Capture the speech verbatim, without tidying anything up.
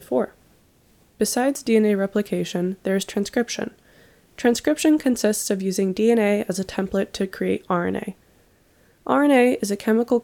four. Besides D N A replication, there is transcription. Transcription consists of using D N A as a template to create R N A. R N A is a chemical